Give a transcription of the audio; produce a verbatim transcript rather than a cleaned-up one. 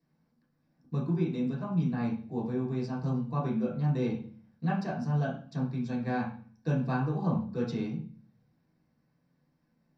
Mời quý vị đến với góc nhìn này của vê o vê Giao thông qua bình luận nhan đề ngăn chặn gian lận trong kinh doanh ga, cần phá lỗ hổng cơ chế.